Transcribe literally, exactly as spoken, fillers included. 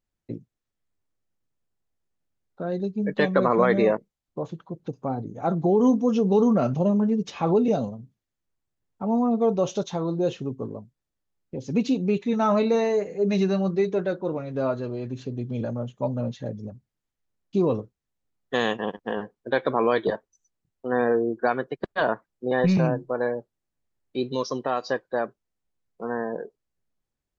তাইলে কিন্তু এটা একটা আমরা ভালো এখানে আইডিয়া। প্রফিট করতে পারি। আর গরু উপযোগ গরু না, ধরো আমরা যদি ছাগলই আনলাম, আমার মনে করো দশটা ছাগল দিয়ে শুরু করলাম, ঠিক আছে, বিচি বিক্রি না হইলে এই নিজেদের মধ্যেই তো এটা কোরবানি দেওয়া যাবে, এদিক সেদিক মিলে আমরা কম দামে ছেড়ে দিলাম, কি বলো? হ্যাঁ হ্যাঁ হ্যাঁ, এটা একটা ভালো আইডিয়া। মানে ওই গ্রামে থেকে নিয়ে আসা হুম। একবারে, ঈদ মৌসুমটা আছে একটা, মানে